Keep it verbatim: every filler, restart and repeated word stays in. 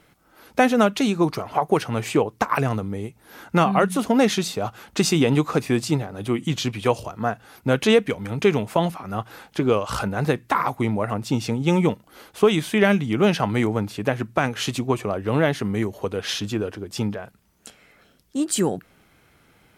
但是呢，这一个转化过程呢需要大量的酶。那而自从那时起啊，这些研究课题的进展呢就一直比较缓慢。那这也表明这种方法呢，这个很难在大规模上进行应用。所以虽然理论上没有问题，但是半个世纪过去了，仍然是没有获得实际的这个进展。一九